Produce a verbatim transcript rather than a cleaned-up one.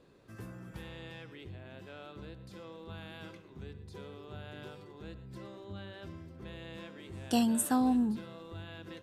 Mary had a little lamb, little lamb, little lamb. Mary had แกงส้ม